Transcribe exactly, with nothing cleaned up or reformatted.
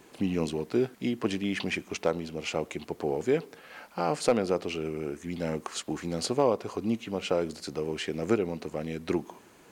milion złotych i podzieliliśmy się kosztami z marszałkiem po połowie, a w zamian za to, że gmina współfinansowała te chodniki, marszałek zdecydował się na wyremontowanie dróg